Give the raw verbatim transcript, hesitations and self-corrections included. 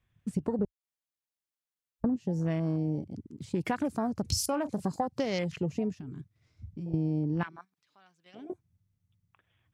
סיפור בנו שזה, שיקח לפנות את הפסולת לפחות שלושים שנה. למה? אתה יכול להסביר לנו?